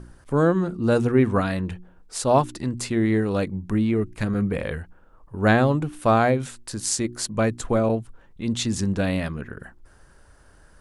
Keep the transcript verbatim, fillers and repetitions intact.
Firm, leathery rind, soft interior like brie or camembert, round five to six by twelve inches in diameter.